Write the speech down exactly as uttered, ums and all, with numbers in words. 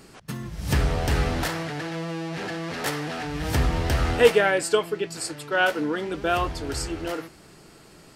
Hey guys, don't forget to subscribe and ring the bell to receive notifications.